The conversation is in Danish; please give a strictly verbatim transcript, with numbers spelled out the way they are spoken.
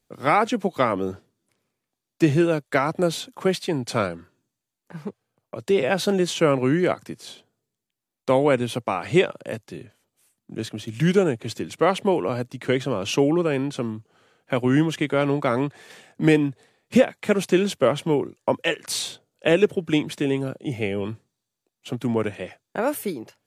Radioprogrammet, det hedder Gartners Question Time. Og det er sådan lidt Søren Ryge-agtigt. Dog er det så bare her, at hvad skal man sige, lytterne kan stille spørgsmål, og at de kører ikke så meget solo derinde, som hr. Ryge måske gør nogle gange. Men her kan du stille spørgsmål om alt. Alle problemstillinger i haven, som du måtte have. Det var fint.